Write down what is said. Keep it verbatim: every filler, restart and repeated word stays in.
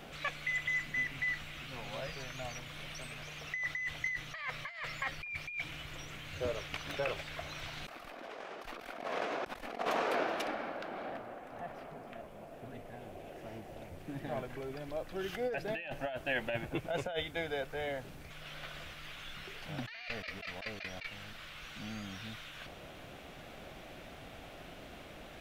Caro, caro. Probably blew them up pretty good. That's there. Death right there, baby. That's how you do that there. Mm-hmm.